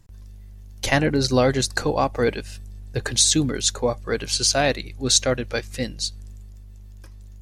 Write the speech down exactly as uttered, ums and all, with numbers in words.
Canada's largest co-operative, the Consumers' Co-operative Society, was started by Finns.